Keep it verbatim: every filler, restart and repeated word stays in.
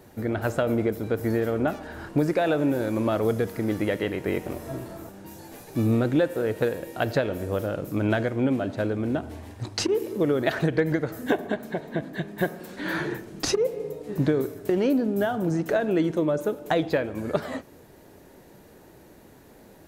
ግን ሐሳብ የሚገልጽበት ጊዜ ነውና ሙዚቃ ለምን መማር ወደድክ የሚል ጥያቄ ላይ ጠየቅ ነው መግለጽ አልቻለም ይሆነ መናገር ምንም አልቻለምና ቲ ብሎ ነው ያለ ደንግጦ ቲ ዶ እኔንና ሙዚቃን ለይቶ ማሰብ አይቻልም ብሎ